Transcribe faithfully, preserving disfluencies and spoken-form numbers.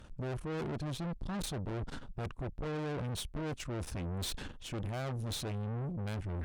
Therefore it is impossible that corporeal and spiritual things should have the same matter.